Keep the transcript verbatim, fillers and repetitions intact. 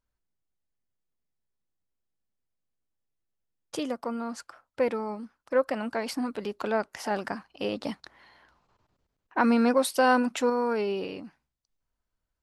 Sí, la conozco, pero creo que nunca he visto una película que salga ella. A mí me gusta mucho, eh,